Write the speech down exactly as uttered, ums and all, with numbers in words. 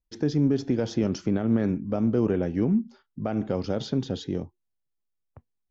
aquestes investigacions finalment van veure la llum, van causar sensació.